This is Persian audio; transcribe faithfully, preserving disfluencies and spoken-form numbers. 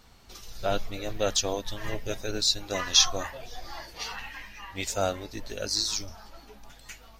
بعد میگن بچه هاتون رو بفرستین دانشگاه. می فرمودید عزیز جون